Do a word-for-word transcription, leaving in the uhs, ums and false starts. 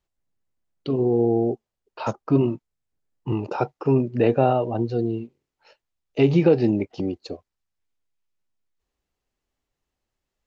또 가끔, 음, 가끔 내가 완전히 애기가 된 느낌이 있죠.